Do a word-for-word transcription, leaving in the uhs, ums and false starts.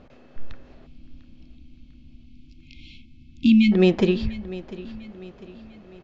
Имя Дмитрий.